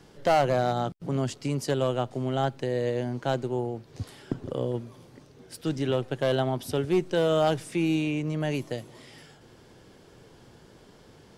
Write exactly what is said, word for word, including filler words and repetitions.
Cunoștințelor acumulate în cadrul uh, studiilor pe care le-am absolvit uh, ar fi nimerite.